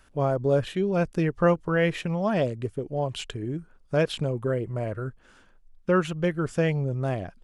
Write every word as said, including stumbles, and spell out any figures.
Why, bless you, let the appropriation lag if it wants to. That's no great matter. There's a bigger thing than that.